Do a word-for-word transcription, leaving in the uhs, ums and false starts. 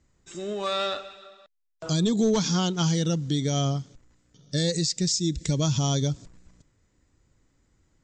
anigu waxaan ahay rabbiga ee iska siib kabahaaga